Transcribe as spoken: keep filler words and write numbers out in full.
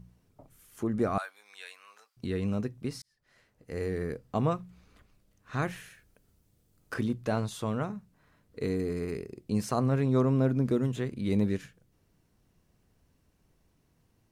full bir albüm yayınladık, yayınladık biz. Ee, ama her klipten sonra e, insanların yorumlarını görünce yeni bir